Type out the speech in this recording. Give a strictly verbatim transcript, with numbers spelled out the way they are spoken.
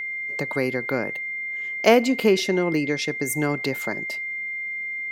the greater good. Educational leadership is no different.